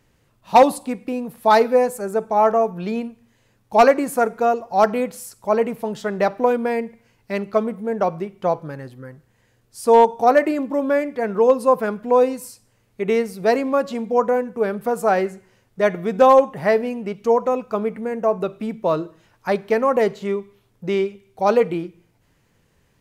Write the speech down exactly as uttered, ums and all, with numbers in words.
housekeeping, five S as a part of lean, quality circle, audits, quality function deployment and commitment of the top management. So, quality improvement and roles of employees, it is very much important to emphasize that without having the total commitment of the people, I cannot achieve the quality.